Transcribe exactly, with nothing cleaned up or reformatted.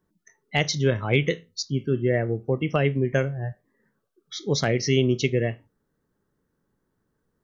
H जो है height इसकी तो जो है वो पैंतालीस मीटर है, वो साइड से ये नीचे गिरा है।